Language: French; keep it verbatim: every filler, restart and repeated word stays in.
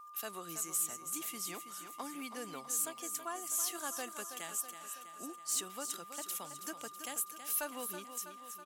Favorisez sa diffusion en lui donnant cinq étoiles sur Apple Podcast ou sur votre plateforme de podcast favorite.